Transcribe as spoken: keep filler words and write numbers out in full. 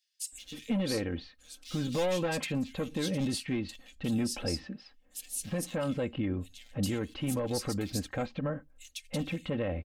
Innovators, whose bold actions took their industries to new places. If that sounds like you and you're a T-Mobile for Business customer, enter today.